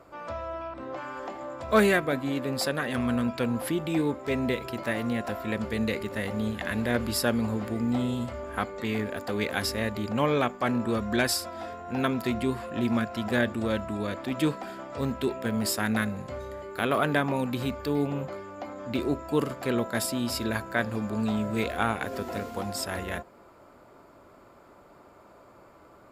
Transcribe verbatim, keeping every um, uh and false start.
Oh ya, bagi Deng Sanak yang menonton video pendek kita ini atau filem pendek kita ini, Anda bisa menghubungi H P atau W A saya di nol delapan satu dua enam tujuh lima tiga dua dua tujuh untuk pemesanan. Kalau Anda mau dihitung, diukur ke lokasi, silahkan hubungi W A atau telepon saya.